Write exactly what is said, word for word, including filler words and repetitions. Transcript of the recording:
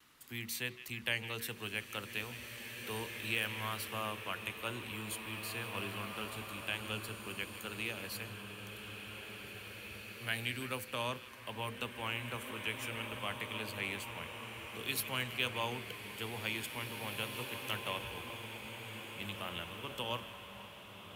Speed से theta angle से project करते हो तो ये एम मास का पार्टिकल यू स्पीड से हॉरिजॉन्टल से थीटा एंगल से प्रोजेक्ट कर दिया ऐसे। Magnitude of torque about the point of projection when the particle is highest point, तो इस पॉइंट के अबाउट जब वो हाईएस्ट पॉइंट पर पहुंच जाता तो कितना टॉर्क होगा ये निकालना है। मतलब टॉर्क